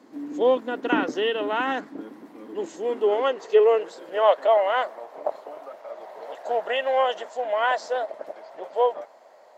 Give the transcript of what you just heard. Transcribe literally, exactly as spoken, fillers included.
Fogo na traseira lá, no fundo do ônibus, aquele ônibus minhocão lá, e cobrindo um ônibus de fumaça, e o povo